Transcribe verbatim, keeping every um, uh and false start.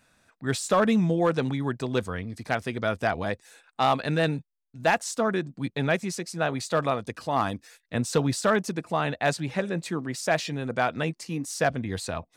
We were starting more than we were delivering, if you kind of think about it that way. Um, and then that started, we, in nineteen sixty-nine, we started on a decline. And so we started to decline as we headed into a recession in about nineteen seventy or so.